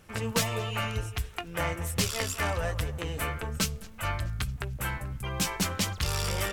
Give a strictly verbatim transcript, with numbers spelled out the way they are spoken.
ways, men stairs nowadays.